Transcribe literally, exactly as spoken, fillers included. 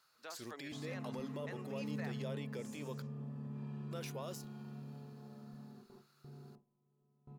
રૂટીનને અમલમાં મૂકવાની તૈયારી કરતી વખતે શ્વાસ